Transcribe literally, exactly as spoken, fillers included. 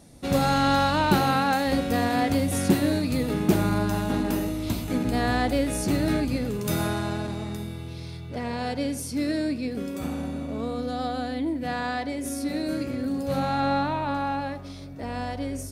are, that is who you are, and that is who you are, that is who you are, oh Lord, that is who you are, that is